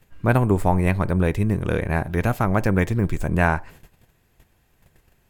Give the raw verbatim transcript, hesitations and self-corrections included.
ไม่ต้องดูฟ้องแย้งของจำเลยที่หนึ่งเลยนะหรือถ้าฟังว่าจำเลยที่หนึ่งผิดสัญญา